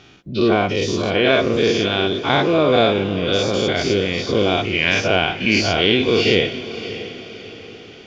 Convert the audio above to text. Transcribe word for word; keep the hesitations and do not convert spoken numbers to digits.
Durante la era colonial, ha colaborado en numerosas ocasiones con la cineasta Isabel Coixet.